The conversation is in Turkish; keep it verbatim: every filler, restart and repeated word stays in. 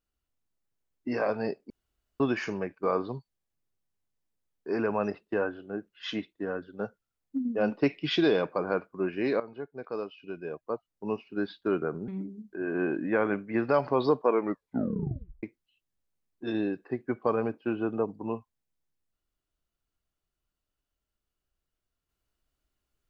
Yani bunu düşünmek lazım. Eleman ihtiyacını, kişi ihtiyacını. Hı hı. Yani tek kişi de yapar her projeyi ancak ne kadar sürede yapar? Bunun süresi de önemli. Ee, yani birden fazla parametre, tek, e, tek bir parametre üzerinden bunu